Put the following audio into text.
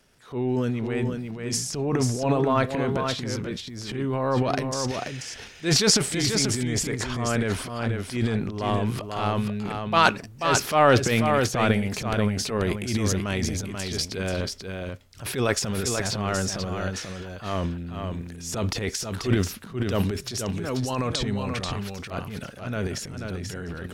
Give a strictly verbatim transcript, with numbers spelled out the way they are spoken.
cool and you, cool and you we sort of want to like her, but she's a bit she's too horrible. Too horrible. It's, there's just a few things in this that kind of kind of didn't love. Um, um, but, but as far as as being far an exciting and compelling story, it is amazing. It's amazing. It's just, uh, just uh, I feel like some of the satire and some of the, some of the um, um, subtext could have could have done with just you know one or two more drafts. But you know, I know these things. I know these very very